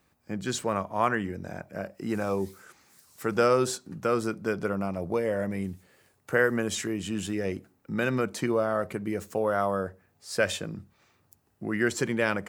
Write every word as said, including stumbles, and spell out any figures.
and just want to honor you in that. Uh, you know, for those those that, that, that are not aware, I mean, prayer ministry is usually a minimum of two hour, could be a four hour session where you're sitting down